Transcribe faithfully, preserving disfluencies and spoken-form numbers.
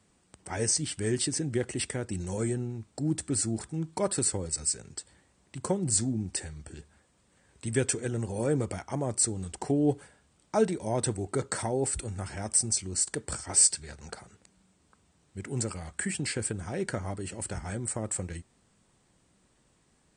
weiß ich, welches in Wirklichkeit die neuen, gut besuchten Gotteshäuser sind, die Konsumtempel, die virtuellen Räume bei Amazon und Co., all die Orte, wo gekauft und nach Herzenslust geprasst werden kann. Mit unserer Küchenchefin Heike habe ich auf der Heimfahrt von der